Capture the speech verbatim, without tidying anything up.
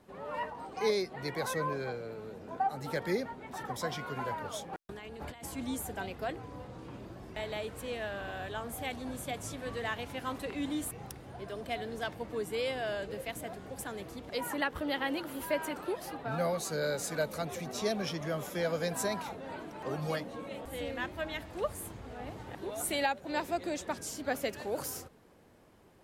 et des personnes euh, handicapées. C'est comme ça que j'ai connu la course. On a une classe Ulysse dans l'école. Elle a été euh, lancée à l'initiative de la référente Ulysse. Et donc elle nous a proposé euh, de faire cette course en équipe. Et c'est la première année que vous faites cette course ou pas? Non, c'est, c'est la trente-huitième, j'ai dû en faire vingt-cinq au moins. C'est ma première course. Ouais. C'est la première fois que je participe à cette course.